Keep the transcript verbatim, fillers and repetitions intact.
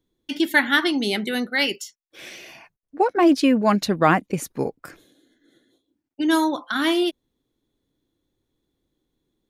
Thank you for having me. I'm doing great. What made you want to write this book? You know, I